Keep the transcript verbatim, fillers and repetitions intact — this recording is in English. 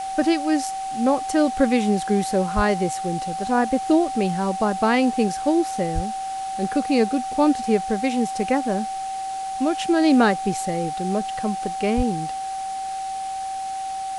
But it was not till provisions grew so high this winter that I bethought me how by buying things wholesale, and cooking a good quantity of provisions together, much money might be saved and much comfort gained.